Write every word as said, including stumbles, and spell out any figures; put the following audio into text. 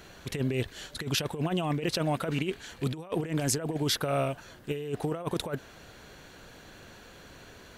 gutembera twe gushaka umwanya wa mbere cyangwa wa kabiri uduha uburenganzira bwo gushika kuraba ko twa